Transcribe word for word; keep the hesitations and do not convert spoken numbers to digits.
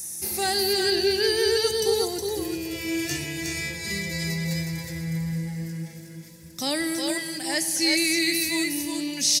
قرن أسيف